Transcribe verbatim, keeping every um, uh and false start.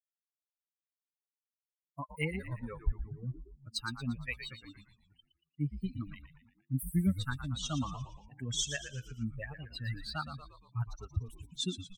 Og alle oplever behov, og tankerne bag sig rundt. Det er helt normalt, men fylder tankerne så meget, at du har svært ved at få din hverdag til at hænge sammen og har taget på et stykke tid